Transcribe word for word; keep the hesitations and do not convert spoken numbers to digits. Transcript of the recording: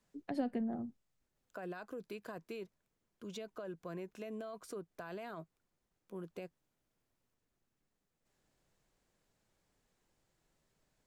अशें केन्ना? कलाकृती खातीर तुजे कल्पनेंतले नग सोदतालें हांव, पूण ते